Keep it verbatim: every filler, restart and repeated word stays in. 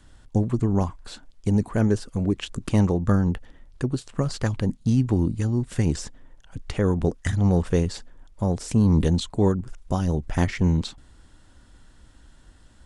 Over the rocks, in the crevice on which the candle burned, there was thrust out an evil yellow face, a terrible animal face, all seamed and scored with vile passions.